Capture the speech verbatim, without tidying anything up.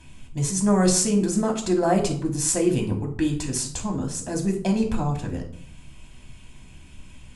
Missus Norris seemed as much delighted with the saving it would be to Sir Thomas as with any part of it.